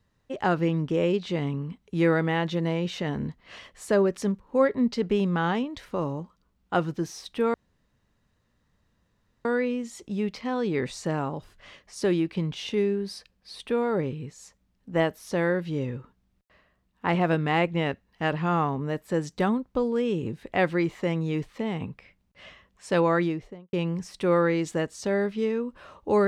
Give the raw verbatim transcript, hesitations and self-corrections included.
of engaging your imagination. So it's important to be mindful of the stories you tell yourself so you can choose stories that serve you. I have a magnet at home that says, "Don't believe everything you think." So are you thinking stories that serve you, or